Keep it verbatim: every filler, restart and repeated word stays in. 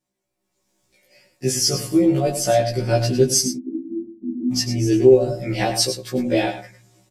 Bis zur frühen Neuzeit gehörte Lützen zu Miselohe im Herzogtum Berg.